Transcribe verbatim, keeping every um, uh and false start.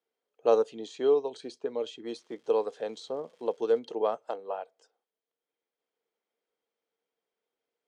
La definició del sistema arxivístic de la defensa la podem trobar en l'art.